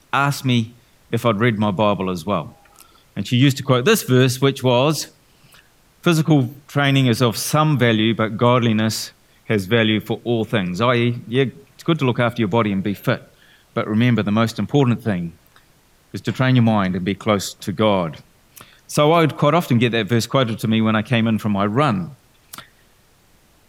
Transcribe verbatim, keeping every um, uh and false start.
asked me if I'd read my Bible as well. And she used to quote this verse, which was, physical training is of some value, but godliness has value for all things. that is, yeah, it's good to look after your body and be fit. But remember, the most important thing is to train your mind and be close to God. So I would quite often get that verse quoted to me when I came in from my run.